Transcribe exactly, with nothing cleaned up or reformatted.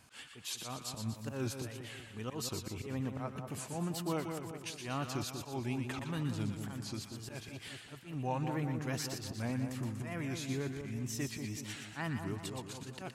which starts on Thursday. We'll also be hearing about the performance work for which the artists Pauline Cummins and Francis Mazzetti have been wandering dressed as men through various European cities, and we'll talk to the Dutch